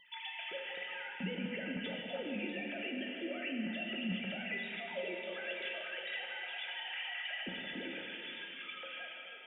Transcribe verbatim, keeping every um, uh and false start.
dedicando hoy la cadena cuarenta principales.